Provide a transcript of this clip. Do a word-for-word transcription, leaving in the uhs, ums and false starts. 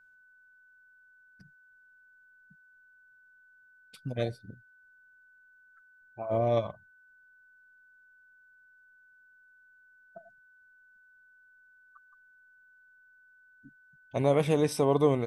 ماشي. اه. انا يا باشا لسه برضو من